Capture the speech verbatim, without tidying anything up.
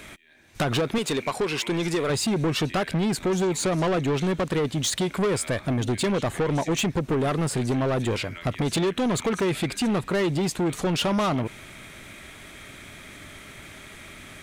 Также отметили, похоже, что нигде в России больше так не используются молодежные патриотические квесты, а между тем эта форма очень популярна среди молодежи. Отметили то, насколько эффективно в крае действует фонд шаманов.